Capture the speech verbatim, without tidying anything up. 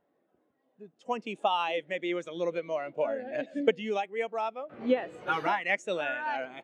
twenty-five, maybe it was a little bit more important. Right. But do you like Rio Bravo? Yes. All right, excellent. All right. All right.